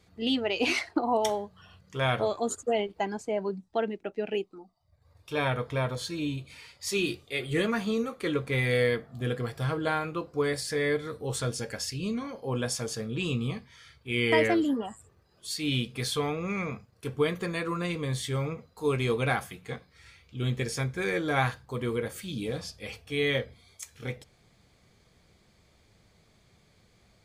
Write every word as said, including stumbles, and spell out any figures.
libre o, o, Claro. o suelta, no sé, voy por mi propio ritmo. Claro, claro, sí, sí, eh, yo imagino que lo que de lo que me estás hablando puede ser o salsa casino o la salsa en línea, Salsa en eh, línea. sí, que son, que pueden tener una dimensión coreográfica. Lo interesante de las coreografías es que